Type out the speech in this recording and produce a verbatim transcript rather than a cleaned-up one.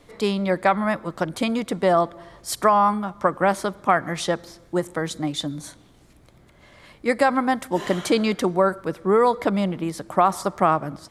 Your government will continue to build strong, progressive partnerships with First Nations. Your government will continue to work with rural communities across the province